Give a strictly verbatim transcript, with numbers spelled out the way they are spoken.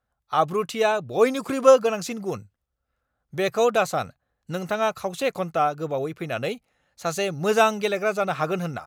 आब्रुथिया बयनिख्रुइबो गोनांसिन गुन! बेखौ दासान नोंथाङा खावसे घन्टा गोबावै फैनानै सासे मोजां गेलेग्रा जानो हागोन होन्ना।